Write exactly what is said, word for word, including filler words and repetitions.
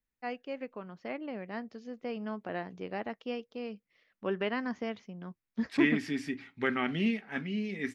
hay que reconocerle, ¿verdad? Entonces, de ahí no, para llegar aquí hay que volver a nacer, si no. Sí, sí, sí. Bueno, a mí, a mí,